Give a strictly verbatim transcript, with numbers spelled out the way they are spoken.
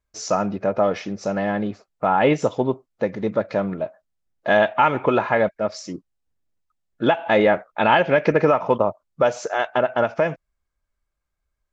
لسه عندي تلاتة وعشرين سنة يعني، فعايز اخد التجربة كاملة. آه، اعمل كل حاجة بنفسي. لا يعني انا عارف ان انا كده كده هاخدها، بس انا انا فاهم